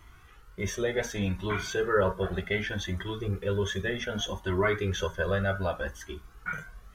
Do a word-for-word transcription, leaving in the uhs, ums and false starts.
His legacy includes several publications including elucidations of the writings of Helena Blavatsky.